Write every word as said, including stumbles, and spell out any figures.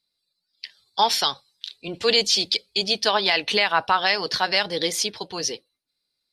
Enfin, une politique éditoriale claire apparaît au travers des récits proposés.